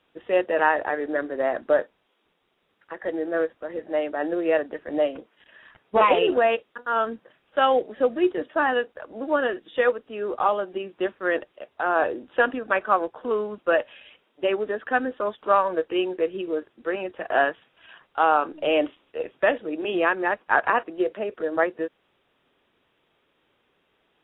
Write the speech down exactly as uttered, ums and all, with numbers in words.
who said that. I, I remember that, but I couldn't remember his name. But I knew he had a different name. Right. But anyway, um, so so we just try to we want to share with you all of these different. Uh, some people might call them clues, but they were just coming so strong. The things that he was bringing to us, um, and especially me. I mean, I, I have to get paper and write this.